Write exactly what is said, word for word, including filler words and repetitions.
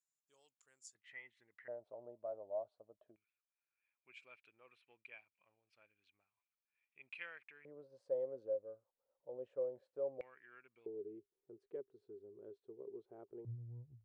The old prince had changed in appearance only by the loss of a tooth, which left a noticeable gap on one side of his mouth. In character, he was the same as ever, only showing still more irritability and skepticism as to what was happening in the world.